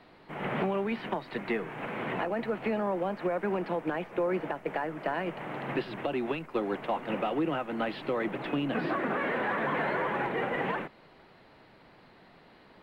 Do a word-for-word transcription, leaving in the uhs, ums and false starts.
What are we supposed to do? I went to a funeral once where everyone told nice stories about the guy who died. This is Buddy Winkler we're talking about. We don't have a nice story between us.